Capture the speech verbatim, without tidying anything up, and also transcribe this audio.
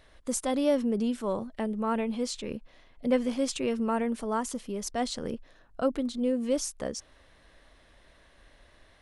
The study of medieval and modern history, and of the history of modern philosophy especially, opened new vistas.